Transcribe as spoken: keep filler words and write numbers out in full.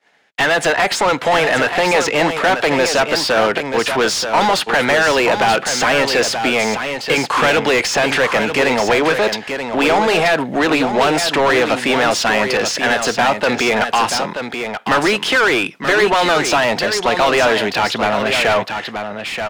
And that's an excellent point, and, and the thing is, in prepping this episode, which was almost primarily about scientists being incredibly eccentric and getting away with it, we only had really one story of a female scientist, and it's about them being awesome. Marie Curie, very well-known scientist, like all the others we talked about on this show.